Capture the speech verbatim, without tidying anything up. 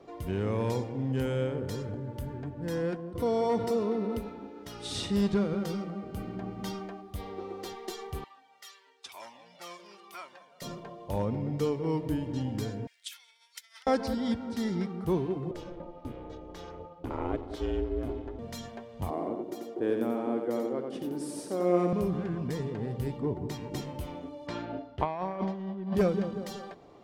명예의 도시래 언덕 위에 초가집 짓고 아침에 밭에 나가 길쌈을 메고 밤이면